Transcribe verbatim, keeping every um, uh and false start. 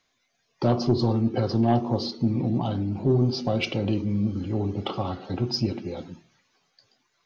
Dazu sollen Personalkosten um einen hohen zweistelligen Millionenbetrag reduziert werden.